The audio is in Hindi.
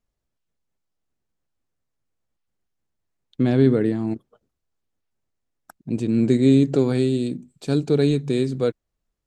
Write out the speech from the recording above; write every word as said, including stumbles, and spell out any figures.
मैं भी बढ़िया हूँ। जिंदगी तो वही चल तो रही है तेज, बट